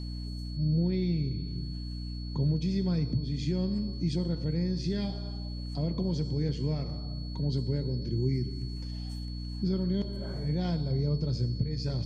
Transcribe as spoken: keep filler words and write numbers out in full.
muy, con muchísima disposición, hizo referencia a ver cómo se podía ayudar, cómo se podía contribuir. Esa reunión era general, había otras empresas